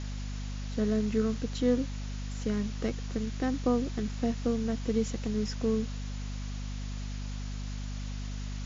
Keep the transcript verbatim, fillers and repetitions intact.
Jalan Jurong Kecil, Sian Teck Teng Temple and Fairfield Methodist Secondary School.